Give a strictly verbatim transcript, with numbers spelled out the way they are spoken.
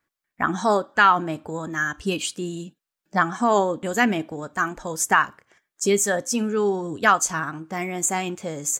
然后到美国拿 P H D， 然后留在美国当 postdoc， 接着进入药厂担任 scientist，